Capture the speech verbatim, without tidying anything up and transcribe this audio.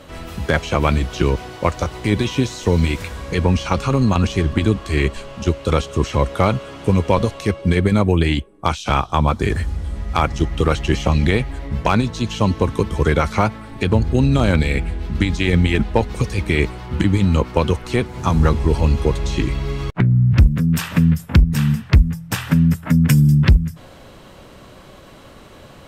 ব্যবসা বাণিজ্য অর্থাৎ এদেশের শ্রমিক এবং সাধারণ মানুষের বিরুদ্ধে যুক্তরাষ্ট্র সরকার কোনো পদক্ষেপ নেবে না বলেই আশা আমাদের। আর যুক্তরাষ্ট্রের সঙ্গে বাণিজ্যিক সম্পর্ক ধরে রাখা এবং উন্নয়নে বিজিএমইএ এর পক্ষ থেকে বিভিন্ন পদক্ষেপ আমরা গ্রহণ করছি।